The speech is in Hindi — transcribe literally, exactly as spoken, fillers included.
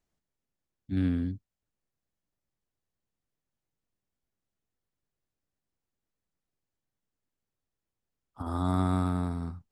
हम्म। हाँ,